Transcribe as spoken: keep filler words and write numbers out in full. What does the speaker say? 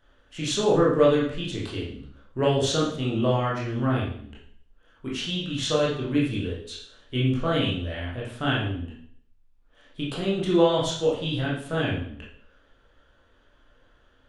She saw her brother Peterkin roll something large and round, which he beside the rivulet, in playing there, had found. He came to ask what he had found.